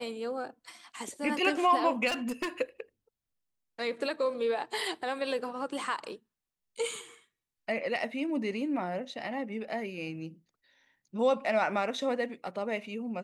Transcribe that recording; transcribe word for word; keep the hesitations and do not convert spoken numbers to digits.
يعني هو حسيت انا جبت لك طفله ماما قوي. بجد. انا جبت لك امي بقى. انا امي اللي هتاخد لي حقي. أي- لا، في مديرين ما اعرفش انا بيبقى يعني، هو ب- انا ما اعرفش هو ده بيبقى طبع فيهم